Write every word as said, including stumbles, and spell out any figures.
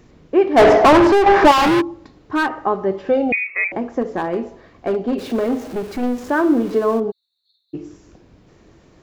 It has also formed part of the training and exercise engagements between some regional navies.